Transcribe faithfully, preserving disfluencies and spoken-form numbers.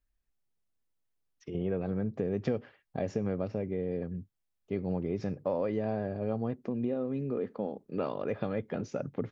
Sí, totalmente. De hecho, a veces me pasa que, que como que dicen, oh, ya hagamos esto un día domingo, y es como, no, déjame descansar, por